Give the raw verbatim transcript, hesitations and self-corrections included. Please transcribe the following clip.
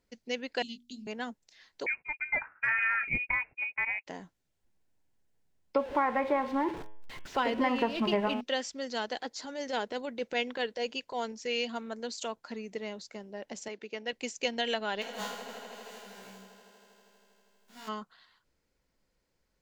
जितने भी कलेक्ट होंगे ना तो होता है। तो फायदा क्या है उसमें? फायदा कितना ये है इंटरेस्ट कि मिलेगा? इंटरेस्ट मिल जाता है, अच्छा मिल जाता है। वो डिपेंड करता है कि कौन से हम मतलब स्टॉक खरीद रहे हैं, उसके अंदर एसआईपी के अंदर किसके अंदर लगा रहे हैं। हाँ।